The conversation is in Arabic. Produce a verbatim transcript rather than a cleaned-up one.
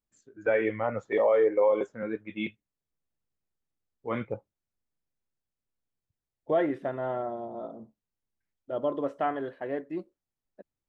زي مانوس اي اي اللي هو لسه نازل جديد. وانت؟ كويس. انا ده برضو بستعمل الحاجات دي.